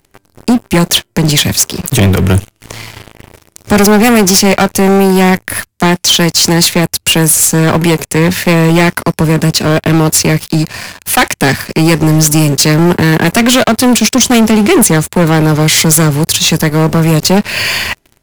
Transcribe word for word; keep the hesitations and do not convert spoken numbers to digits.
i Piotr Pędziszewski. Dzień dobry. Porozmawiamy dzisiaj o tym, jak patrzeć na świat przez obiektyw, jak opowiadać o emocjach i faktach jednym zdjęciem, a także o tym, czy sztuczna inteligencja wpływa na wasz zawód, czy się tego obawiacie.